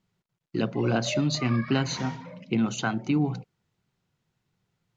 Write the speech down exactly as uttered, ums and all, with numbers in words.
La población se emplaza en los antiguos